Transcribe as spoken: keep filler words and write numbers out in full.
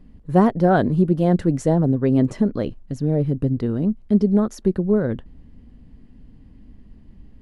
That done, he began to examine the ring intently, as Mary had been doing, and did not speak a word.